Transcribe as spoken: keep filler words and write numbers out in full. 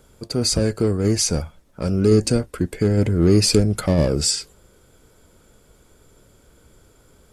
Motorcycle racer and later prepared racing cars.